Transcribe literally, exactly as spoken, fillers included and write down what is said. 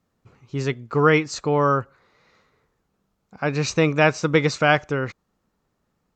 He's a great scorer. I just think that's the biggest factor.